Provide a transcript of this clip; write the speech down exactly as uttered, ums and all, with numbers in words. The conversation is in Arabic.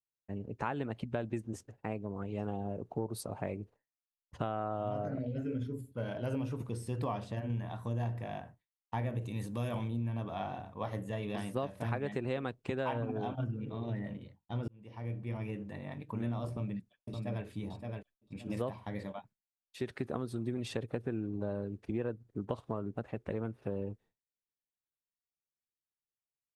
يعني اتعلم اكيد بقى البيزنس من حاجه معينه، كورس او حاجه. ف عامة أنا لازم أشوف لازم أشوف قصته عشان أخدها كحاجة بتنسباير مني إن أنا أبقى واحد زيه، يعني أنت بالظبط، فاهم حاجه يعني. تلهمك كده. حجم أمازون أه يعني أمازون دي حاجة كبيرة جدا، يعني كلنا أصلا بنشتغل فيها، مش نفتح بالظبط، حاجة شبهها. شركه امازون دي من الشركات ال- الكبيره الضخمه اللي فتحت تقريبا في